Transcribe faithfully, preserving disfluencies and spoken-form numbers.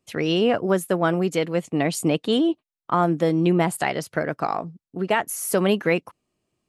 three was the one we did with Nurse Nikki on the new mastitis protocol. We got so many great